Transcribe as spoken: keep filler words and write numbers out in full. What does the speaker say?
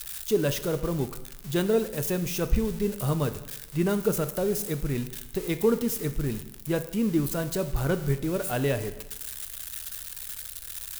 चे लष्कर प्रमुख general S M Shafiuddin Ahmad दिनांक सत्तावीस एप्रिल ते एकोणतीस एप्रिल या तीन दिवसांच्या भारत भेटीवर आले आहेत.